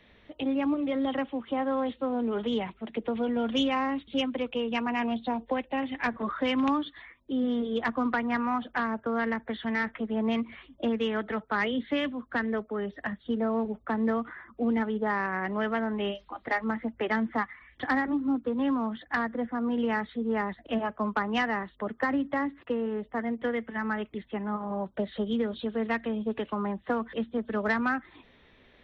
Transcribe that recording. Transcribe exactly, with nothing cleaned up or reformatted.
El Día Mundial del Refugiado es todos los días, porque todos los días, siempre que llaman a nuestras puertas, acogemos y acompañamos a todas las personas que vienen eh, de otros países buscando pues asilo, buscando una vida nueva donde encontrar más esperanza. Ahora mismo tenemos a tres familias sirias eh, acompañadas por Cáritas, que está dentro del programa de cristianos perseguidos. Y es verdad que desde que comenzó este programa